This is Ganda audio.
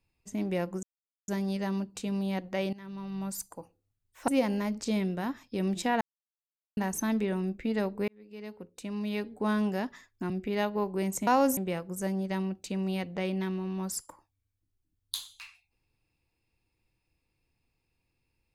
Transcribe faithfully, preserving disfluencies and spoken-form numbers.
Simbi aguzanyira mu ttiimu ya Dynamo Moscow. Fazia Najjemba ye mukyala asambira omupiira ogw'ebigere ku ttiimu y'eggwanga nga mupiira gwe ogw'ensimbi Simbi aguzanyira mu ttiimu ya Dynamo Moscow.